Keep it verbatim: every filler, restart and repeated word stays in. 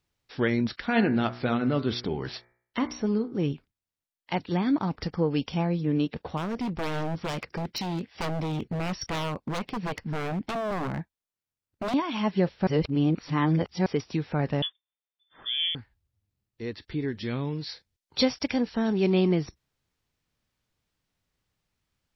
Frames kind of not found in other stores. Absolutely. At Lam Optical, we carry unique quality brands like Gucci, Fendi, Moscow, Reykjavik, Vern, and more. May I have your first name and let's assist you further? It's Peter Jones. Just to confirm, your name is...